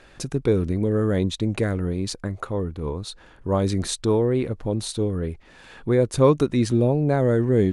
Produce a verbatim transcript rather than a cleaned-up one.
of the building were arranged in galleries and corridors, rising story upon story. We are told that these long narrow roofs